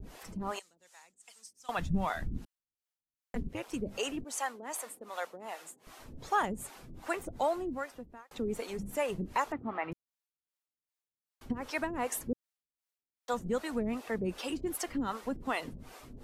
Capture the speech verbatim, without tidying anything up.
Italian leather bags, and so much more. And fifty to eighty percent less than similar brands. Plus, Quince only works with factories that use safe and ethical manufacturing. Pack your bags with you'll be wearing for vacations to come with Quince.